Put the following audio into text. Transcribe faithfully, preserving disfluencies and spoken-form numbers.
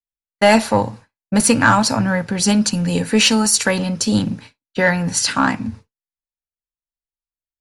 therefore missing out on representing the official Australian team during this time.